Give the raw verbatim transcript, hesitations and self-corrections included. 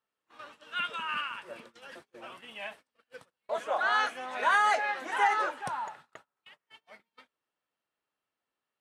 Poszło! Daj! Nie zejdę!